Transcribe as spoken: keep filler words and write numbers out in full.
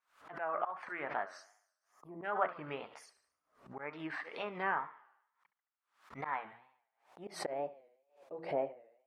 About all three of us. You know what he means. Where do you fit in now? Nine. You say, okay,